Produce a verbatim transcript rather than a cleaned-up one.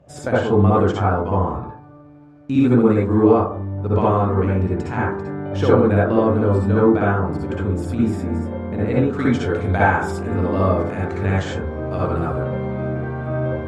special mother-child bond. Even when they grew up, the bond remained intact, showing that love knows no bounds between species, and any creature can bask in the love and connection of another.